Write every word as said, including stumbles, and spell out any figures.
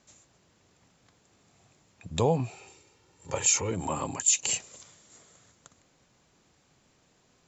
дом большой мамочки.